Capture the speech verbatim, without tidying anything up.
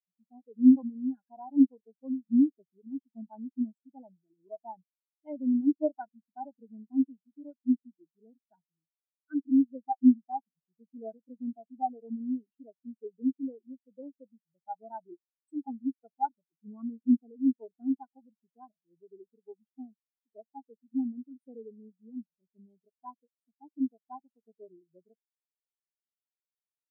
Aceasta devin România, care are un portofoliu multă firme și companii cunoscute la nivel european. La eveniment vor participa reprezentanții tuturor instituțiilor statului. Am trimis deja invitații instituțiilor reprezentative ale României și răspunsul dânsilor este deosebit de favorabil. Sunt convins că foarte puțini oameni înțeleg importanța covârșitoare a voivodului târgoviștean și cred că a sosit momentul să remediem această nedreptate, să facem dreptate făcătorului de dreptate.